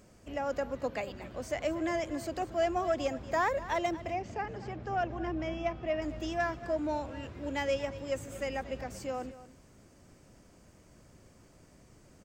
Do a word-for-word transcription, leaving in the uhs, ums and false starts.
Y la otra por cocaína. O sea, es una de, nosotros podemos orientar a la empresa, ¿no es cierto?, algunas medidas preventivas, como una de ellas pudiese ser la aplicación